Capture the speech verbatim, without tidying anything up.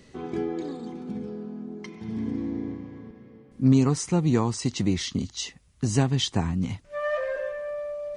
Miroslav Josić Višnjić, Zaveštanje.